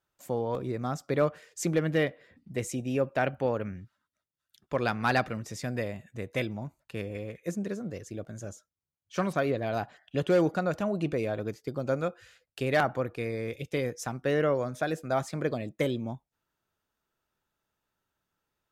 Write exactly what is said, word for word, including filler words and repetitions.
y demás, pero simplemente decidí optar por, por la mala pronunciación de, de Telmo, que es interesante si lo pensás. Yo no sabía, la verdad. Lo estuve buscando, está en Wikipedia lo que te estoy contando, que era porque este San Pedro González andaba siempre con el Telmo.